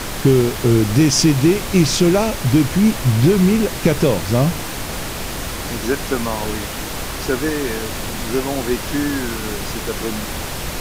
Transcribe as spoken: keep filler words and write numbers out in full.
que euh, décédé, et cela depuis deux mille quatorze. Hein. Exactement, oui. Vous savez, nous avons vécu euh, cet après-midi